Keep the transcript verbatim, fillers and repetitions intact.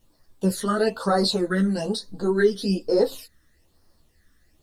The flooded crater remnant Guericke F